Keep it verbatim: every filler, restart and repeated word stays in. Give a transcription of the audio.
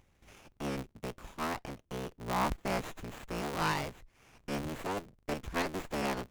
and they caught and ate raw fish to stay alive. And he said they tried to stay out of